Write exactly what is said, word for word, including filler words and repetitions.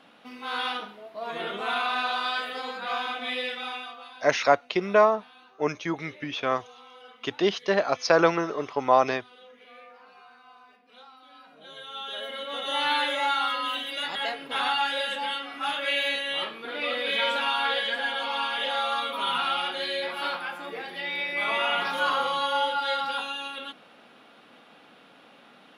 Er schreibt Kinder- und Jugendbücher, Gedichte, Erzählungen und Romane.